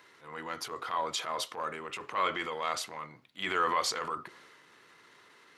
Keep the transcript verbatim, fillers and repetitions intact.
and we went to a college house party, which will probably be the last one either of us ever